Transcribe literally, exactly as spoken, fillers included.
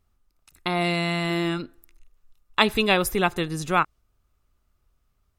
Um, I think I was still after this drug.